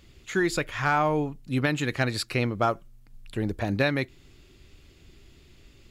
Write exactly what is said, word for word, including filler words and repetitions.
Curious, like how you mentioned it kind of just came about during the pandemic.